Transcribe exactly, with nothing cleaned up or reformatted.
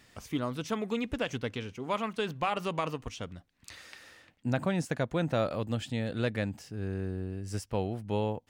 A z chwilą, to trzeba mu go nie pytać o takie rzeczy. Uważam, że to jest bardzo, bardzo potrzebne. Na koniec taka puenta odnośnie legend yy, zespołów, bo